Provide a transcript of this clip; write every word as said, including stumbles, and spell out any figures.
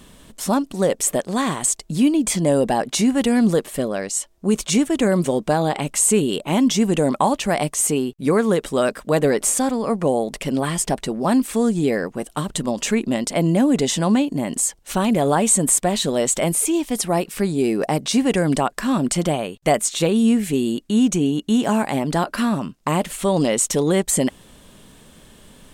Plump lips that last, you need to know about Juvederm lip fillers. With Juvederm Volbella X C and Juvederm Ultra X C, your lip look, whether it's subtle or bold, can last up to one full year with optimal treatment and no additional maintenance. Find a licensed specialist and see if it's right for you at juvederm dot com today. That's J U V E D E R M dot com. Add fullness to lips and